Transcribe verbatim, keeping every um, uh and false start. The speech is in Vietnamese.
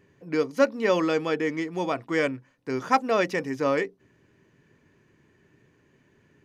được rất nhiều lời mời đề nghị mua bản quyền từ khắp nơi trên thế giới.